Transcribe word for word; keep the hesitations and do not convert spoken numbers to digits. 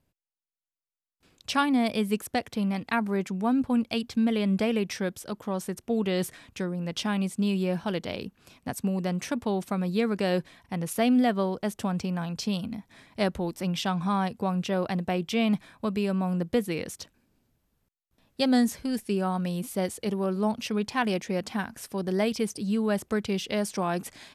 China is expecting an average one point eight million daily trips across its borders during the Chinese New Year holiday. That's more than triple from a year ago and the same level as twenty nineteen. Airports in Shanghai, Guangzhou and Beijing will be among the busiest. Yemen's Houthi army says it will launch retaliatory attacks for the latest U S British airstrikes